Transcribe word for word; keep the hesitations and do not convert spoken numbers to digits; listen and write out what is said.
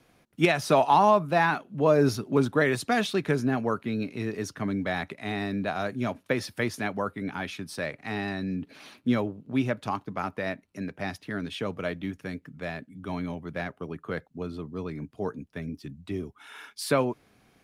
Yeah, so all of that was was great, especially because networking is, is coming back, and uh, you know, face-to-face networking, I should say. And you know, we have talked about that in the past here on the show, but I do think that going over that really quick was a really important thing to do. So